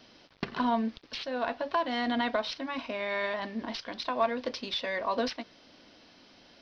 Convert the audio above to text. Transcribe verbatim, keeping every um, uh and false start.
Um, so I put that in and I brushed through my hair and I scrunched out water with a t-shirt, all those things.